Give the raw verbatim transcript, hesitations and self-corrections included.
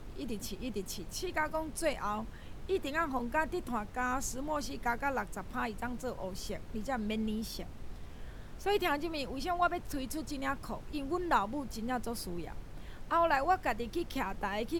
一直饲，一直饲，饲甲讲最后，一定要红甲地团加石墨烯加到六十趴以上做黑色，而且免染色。所以听即面，为啥我要推出即领裤？因为阮老母真正足需要。后来我家己去徛台去